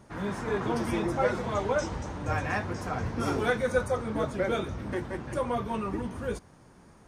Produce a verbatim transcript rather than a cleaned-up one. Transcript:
When it says don't be enticed by what? Thine appetite. Well, I guess that's talking about your belly. You're talking about going to Ruth Chris.